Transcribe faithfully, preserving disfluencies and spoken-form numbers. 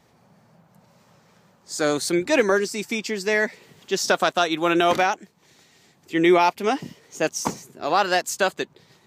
So some good emergency features there, just stuff I thought you'd want to know about with your new Optima. So that's a lot of that stuff that